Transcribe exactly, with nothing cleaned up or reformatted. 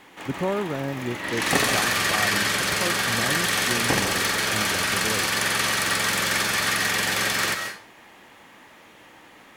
The car ran with its back body parked nine steering wheels and bumper blades.